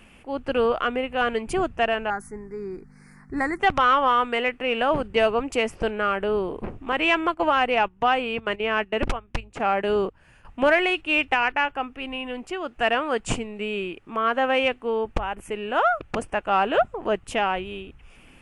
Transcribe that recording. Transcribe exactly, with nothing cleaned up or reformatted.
కూతురు అమెరికా నుంచి ఉత్తరం రాసింది. లలిత బావ మిలిటరీలో ఉద్యోగం చేస్తున్నాడు. మరియమ్మకు వారి అబ్బాయి మనీ ఆర్డర్ పంపించాడు. మురళికి టాటా కంపెనీ నుంచి ఉత్తరం వచ్చింది. మాధవయ్యకు పార్సిల్లో పుస్తకాలు వచ్చాయి.